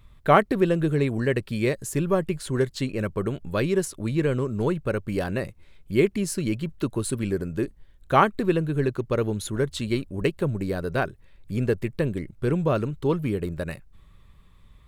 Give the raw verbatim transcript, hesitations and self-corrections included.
காட்டு விலங்குகளை உள்ளடக்கிய சில்வாடிக் சுழற்சி எனப்படும் வைரஸ் உயிரணு நோய்ப்பரப்பியான ஏடீசு எகிப்தி கொசுவிலிருந்து காட்டு விலங்குகளுக்கு பரவும் சுழற்சியை உடைக்க முடியாததால் இந்த திட்டங்கள் பெரும்பாலும் தோல்வியடைந்தன.